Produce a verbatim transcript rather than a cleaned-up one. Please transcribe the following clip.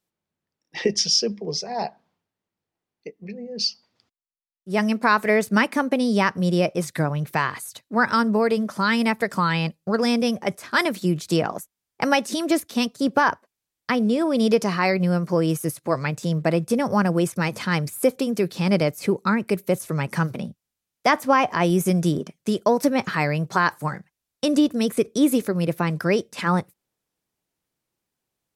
It's as simple as that. It really is. Young and Profiters, my company, Yap Media, is growing fast. We're onboarding client after client. We're landing a ton of huge deals. And my team just can't keep up. I knew we needed to hire new employees to support my team, but I didn't want to waste my time sifting through candidates who aren't good fits for my company. That's why I use Indeed, the ultimate hiring platform. Indeed makes it easy for me to find great talent